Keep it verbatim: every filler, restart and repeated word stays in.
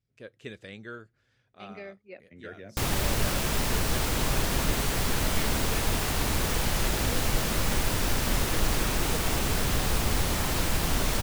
Kenneth Anger. Anger, uh, yeah. Anger, yeah.